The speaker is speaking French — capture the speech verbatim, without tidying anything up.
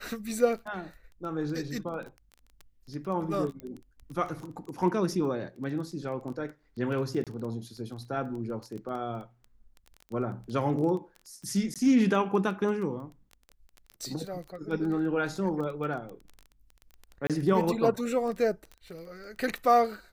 Bizarre. Ah, non, mais j'ai, j'ai et... pas, j'ai pas envie non. de. Enfin, Franca aussi, ouais. Imaginons si je la recontacte, j'aimerais aussi être dans une situation stable où, genre, c'est pas. Voilà. Genre, en gros, si, si je la recontacte un jour, hein. Si bon, tu la recontactes. Dans une relation, voilà. Vas-y, viens, on Mais tu l'as toujours en tête. Genre, quelque part,